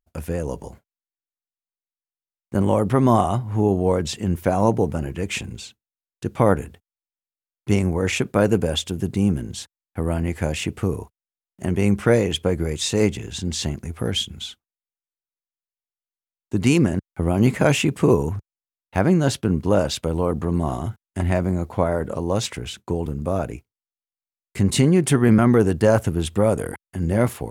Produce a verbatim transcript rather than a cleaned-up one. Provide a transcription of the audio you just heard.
available. Then Lord Brahma, who awards infallible benedictions, departed, being worshipped by the best of the demons, Hiranyakashipu, and being praised by great sages and saintly persons. The demon, Hiranyakashipu, having thus been blessed by Lord Brahma and having acquired a lustrous golden body, continued to remember the death of his brother, and therefore